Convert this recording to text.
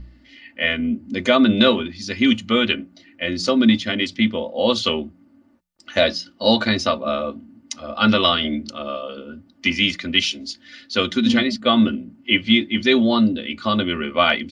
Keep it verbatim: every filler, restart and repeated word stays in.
And the government knows it's a huge burden. And so many Chinese people also has all kinds of uh, uh, underlying uh, disease conditions. So to the Chinese government, if you if they want the economy revived,